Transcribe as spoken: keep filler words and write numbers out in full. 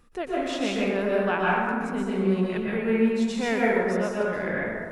Doctor Shango laughed continually, and bringing each chair close up to her.